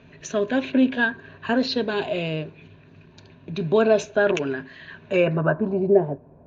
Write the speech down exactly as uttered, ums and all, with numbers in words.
South Africa har sheba eh di borders tsa rona eh mabapi le dinaga